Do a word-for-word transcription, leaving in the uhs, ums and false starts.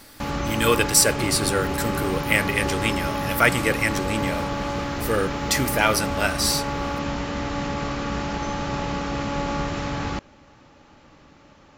You know that the set pieces are Nkunku and Angelino, and if I can get Angelino for two thousand less,